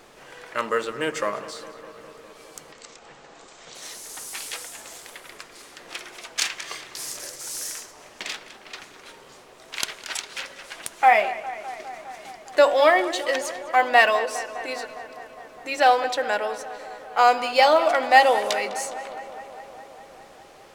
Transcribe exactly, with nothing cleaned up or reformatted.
numbers of neutrons. Alright, the orange is are metals. These these elements are metals. Um, the yellow are metalloids.